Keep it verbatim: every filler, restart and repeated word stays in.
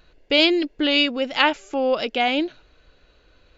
Ben blue with f four again.